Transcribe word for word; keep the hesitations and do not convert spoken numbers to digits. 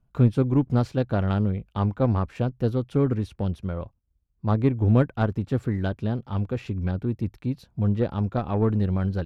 खंयचो ग्रूप नासल्या कारणानूय आमकां म्हापश्यांत तेजो चड रिस्पॉन्स मेळ्ळो. मागीर घुमट आरतीच्या फिल्डांतल्यान आमकां शिगम्यांतूय तितकीच म्हणजे आमकां आवड निर्माण जाली.